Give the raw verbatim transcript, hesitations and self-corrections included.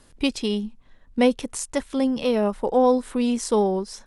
Pity, make it stifling air for all free souls.